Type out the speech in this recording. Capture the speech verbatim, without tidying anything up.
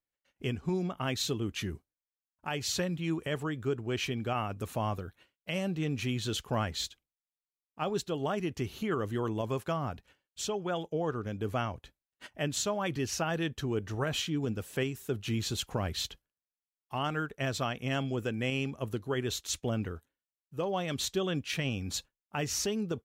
in whom I salute you. I send you every good wish in God the Father and in Jesus Christ. I was delighted to hear of your love of God, so well ordered and devout, and so I decided to address you in the faith of Jesus Christ. Honored as I am with a name of the greatest splendor, though I am still in chains, I sing the